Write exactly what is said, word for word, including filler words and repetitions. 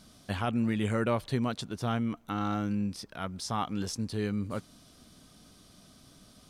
I hadn't really heard of too much at the time, and I'm sat and listening to him.